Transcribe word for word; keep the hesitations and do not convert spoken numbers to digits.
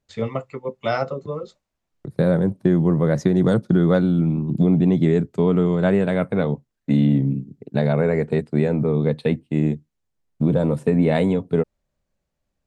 más que por plata o todo eso. Claramente por vacación igual, pero igual mm, uno tiene que ver todo lo horario de la carrera, po. Y la carrera que estás estudiando, ¿cachai? Que dura, no sé, diez años, pero